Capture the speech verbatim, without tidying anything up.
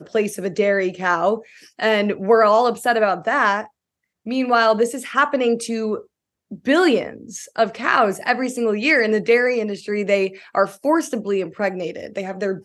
place of a dairy cow. And we're all upset about that. Meanwhile, this is happening to billions of cows every single year in the dairy industry. They are forcibly impregnated. They have their